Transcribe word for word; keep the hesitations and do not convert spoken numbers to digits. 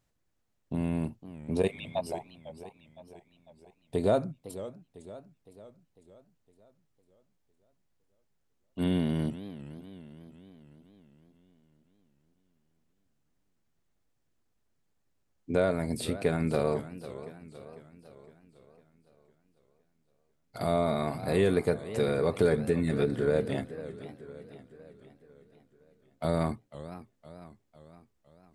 امم. زي مين مثلا؟ بجد؟ امم. لا، انا كانش الكلام ده. اه. اه، هي اللي كانت واكله الدنيا بالراب يعني. اه.